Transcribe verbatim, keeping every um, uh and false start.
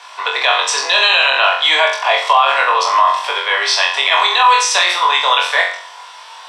But the government says, no, no, no, no, no, you have to pay five hundred dollars a month for the very same thing. And we know it's safe and legal in effect,